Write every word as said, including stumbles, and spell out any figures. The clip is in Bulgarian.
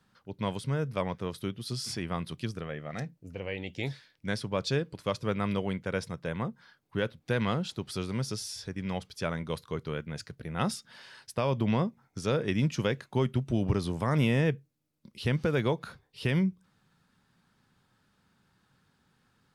Отново сме двамата в студиото с Иван Цукив. Здравей, Иване. Здравей, Ники. Днес обаче подхващаме една много интересна тема, която тема ще обсъждаме с един много специален гост, който е днеска при нас. Става дума за един човек, който по образование е хем педагог, хем